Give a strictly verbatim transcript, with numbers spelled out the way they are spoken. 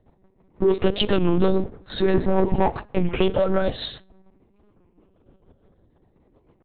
with the chicken noodle, sweet pork and paper rice.